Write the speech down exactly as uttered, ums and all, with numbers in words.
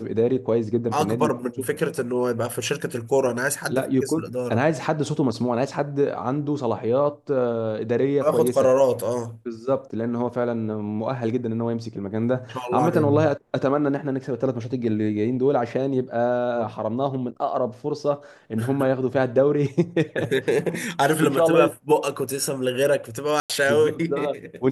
اداري كويس جدا في النادي. اكبر من فكره انه يبقى في شركه الكوره، انا عايز حد لا في مجلس يكون، انا الاداره عايز حد صوته مسموع، انا عايز حد عنده صلاحيات آه، اداريه وياخد كويسه. قرارات. اه بالظبط، لان هو فعلا مؤهل جدا ان هو يمسك المكان ده. ان شاء الله عامه عليه. والله أت- اتمنى ان احنا نكسب الثلاث ماتشات اللي جايين دول، عشان يبقى حرمناهم من اقرب فرصه ان هم ياخدوا فيها الدوري. عارف وان لما شاء تبقى الله. في بقك وتسم لغيرك بتبقى وحشه قوي. بالظبط.